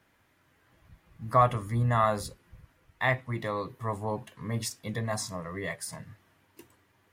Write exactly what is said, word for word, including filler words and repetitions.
Gotovina's acquittal provoked mixed international reaction.